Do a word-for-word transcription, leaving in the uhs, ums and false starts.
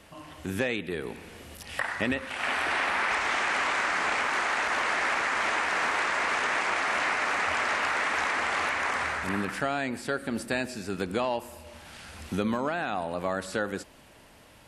They do. And it And in the trying circumstances of the Gulf, the morale of our service